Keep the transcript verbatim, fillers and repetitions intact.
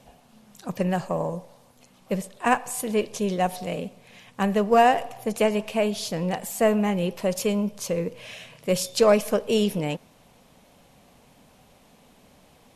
up in the hall. It was absolutely lovely. And the work, the dedication that so many put into this joyful evening.